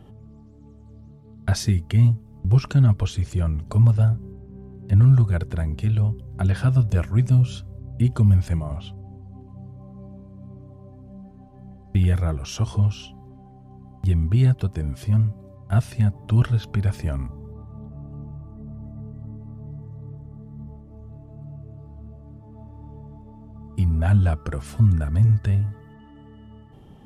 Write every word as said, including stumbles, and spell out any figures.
Así que busca una posición cómoda en un lugar tranquilo, alejado de ruidos, y comencemos. Cierra los ojos y envía tu atención hacia tu respiración. Inhala profundamente